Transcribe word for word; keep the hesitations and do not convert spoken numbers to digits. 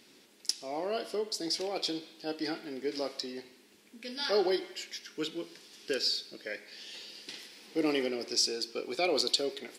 All right, folks. Thanks for watching. Happy hunting and good luck to you. Good luck. Oh, wait. What's what, this? Okay. We don't even know what this is, but we thought it was a token at